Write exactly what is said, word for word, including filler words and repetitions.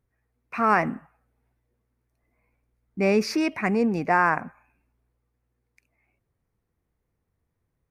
반. 네 시 반입니다.